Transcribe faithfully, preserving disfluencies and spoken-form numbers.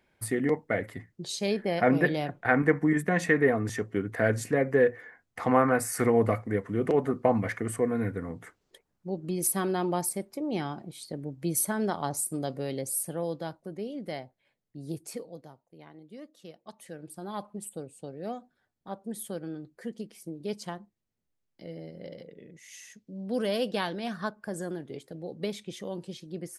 potansiyeli yok belki. Şey de Hem de öyle. hem de bu yüzden şey de yanlış yapılıyordu. Tercihler de tamamen sıra odaklı yapılıyordu. O da bambaşka bir soruna neden oldu. Bu bilsemden bahsettim ya, işte bu bilsem de aslında böyle sıra odaklı değil de yeti odaklı. Yani diyor ki, atıyorum sana altmış soru soruyor. altmış sorunun kırk ikisini geçen eee, şu- buraya gelmeye hak kazanır diyor. İşte bu beş kişi on kişi gibi